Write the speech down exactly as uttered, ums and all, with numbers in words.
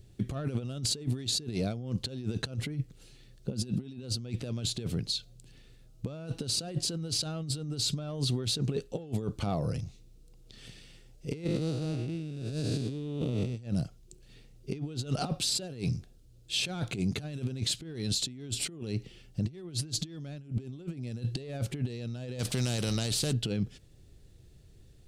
part of an unsavory city. I won't tell you the country because it really doesn't make that much difference. But the sights and the sounds and the smells were simply overpowering. It was an upsetting, shocking kind of an experience to yours truly. And here was this dear man who'd been living in it day after day and night after night. And I said to him,